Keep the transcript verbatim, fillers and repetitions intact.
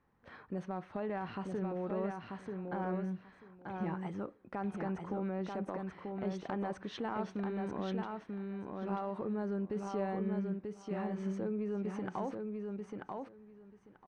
Und das war voll der Hustle-Modus. Ähm, ja, also ganz, ja, ganz also komisch. Ganz, ich habe auch komisch. echt anders geschlafen, echt anders geschlafen und, und war auch immer so ein bisschen, immer so ein bisschen ja, das ist irgendwie so ein bisschen ja, auf, irgendwie so ein bisschen auf.